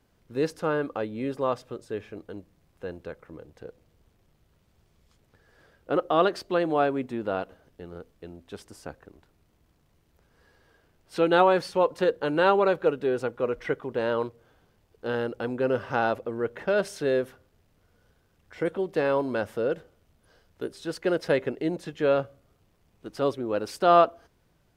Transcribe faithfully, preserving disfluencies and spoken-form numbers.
This time I use last position and then decrement it. And I'll explain why we do that in, a, in just a second. So now I've swapped it, and now what I've got to do is I've got to trickle down, and I'm going to have a recursive trickle down method that's just going to take an integer that tells me where to start,